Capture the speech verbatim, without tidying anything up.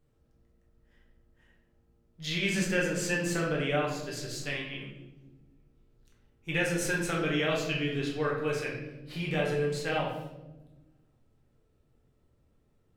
Jesus doesn't send somebody else to sustain you. He doesn't send somebody else to do this work. Listen, he does it himself.